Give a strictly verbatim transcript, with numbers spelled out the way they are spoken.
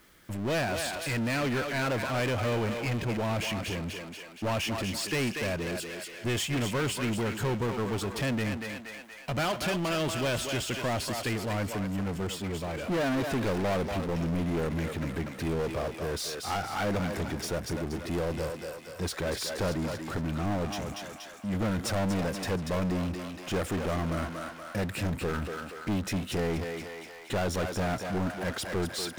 west, and now you're out of Idaho and into Washington, Washington State, that is. This university where Kohberger was attending, about ten miles west, just across the state line from the University of Idaho. Yeah, and I think a lot of people in the media are making a big deal about this. I, I don't think it's that big of a deal that this guy studied criminology. You're going to tell me that Ted Bundy, Jeffrey Dahmer, Ed Kemper, B T K, guys like that weren't experts